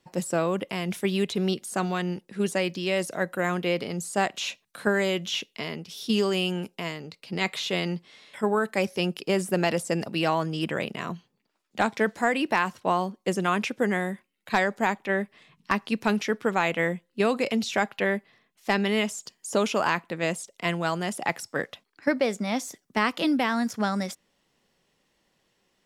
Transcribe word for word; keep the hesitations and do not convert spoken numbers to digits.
episode and for you to meet someone whose ideas are grounded in such courage and healing and connection. Her work, I think, is the medicine that we all need right now. Doctor Parthi Bathwal is an entrepreneur, chiropractor, acupuncture provider, yoga instructor, feminist, social activist, and wellness expert. Her business, Back in Balance Wellness,